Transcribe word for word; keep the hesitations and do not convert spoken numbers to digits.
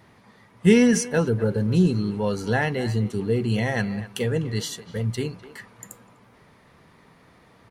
His elder brother Neil was land agent to Lady Anne Cavendish Bentinck.